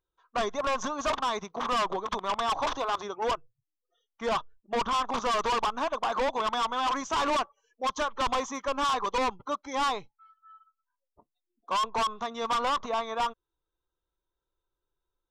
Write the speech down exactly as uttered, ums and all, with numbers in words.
Đẩy tiếp lên giữ dốc này thì cung R của game thủ mèo mèo không thể làm gì được luôn. Kìa, một hand cung R thôi bắn hết được bãi gỗ của mèo mèo, mèo mèo đi sai luôn. Một trận cầm a xê cân hai của Tôm cực kỳ hay. Còn còn thanh niên Van Lớp thì anh ấy đang